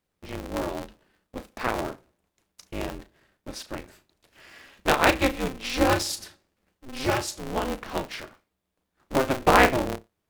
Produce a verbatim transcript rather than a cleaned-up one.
world with power and with strength. Now, I give you just, just one culture where the Bible